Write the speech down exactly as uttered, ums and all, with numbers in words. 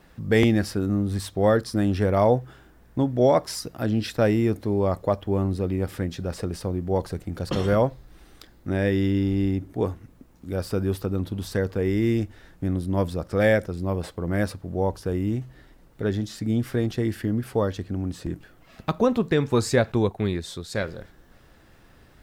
bem nessa, nos esportes, né, em geral. No boxe, a gente está aí, eu estou há quatro anos ali à frente da seleção de boxe aqui em Cascavel, né, e, pô, graças a Deus está dando tudo certo aí, vendo os novos atletas, novas promessas pro boxe aí, para a gente seguir em frente aí, firme e forte aqui no município. Há quanto tempo você atua com isso, César?